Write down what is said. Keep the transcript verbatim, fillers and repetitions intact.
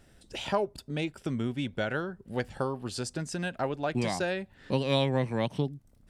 helped make the movie better with her resistance in it, I would like yeah. to say. And Anne resurrection.